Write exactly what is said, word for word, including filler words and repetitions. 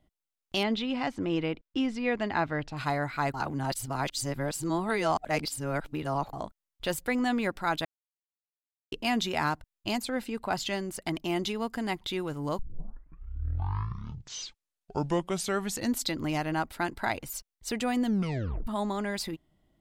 Angie has made it easier than ever to hire high Just bring them your project. The Angie app, answer a few questions, and Angie will connect you with local or book a service instantly at an upfront price. So join the homeowners who